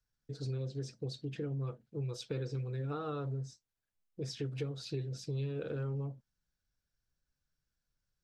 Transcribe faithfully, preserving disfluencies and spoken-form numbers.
né? Às vezes você conseguir tirar uma, umas férias remuneradas, esse tipo de auxílio, assim, é, é uma